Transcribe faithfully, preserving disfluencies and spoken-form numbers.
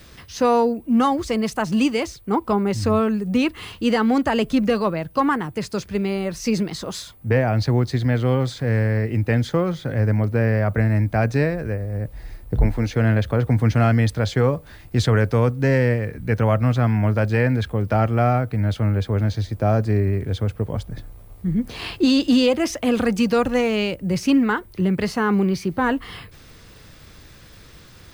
Sou nous en estas lides, no? Com es sol dir, i damunt a l'equip de govern. Com han anat estos primers sis mesos? Bé, han sigut sis mesos eh, intensos, eh, de molt d'aprenentatge, de, de com funcionen les coses, com funciona l'administració i sobretot de, de trobar-nos amb molta gent, d'escoltar-la, quines són les seves necessitats i les seves propostes. Uh-huh. I, I eres el regidor de, de Sinma, l'empresa municipal.